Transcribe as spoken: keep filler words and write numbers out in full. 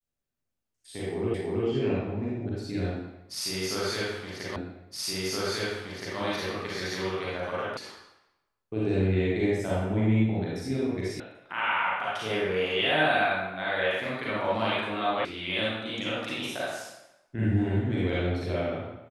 Seguro, seguro será por mi universidad. Sí, socio, fuiste con, sí, socio, fuiste con eso porque estoy seguro que es la correcta. Pues le diré que está muy bien convencido porque sí. Ah, para que vean, agradezcan que nos vamos a ir con una buena y bien, y bien optimistas. Ujú, muy buena música, la verdad.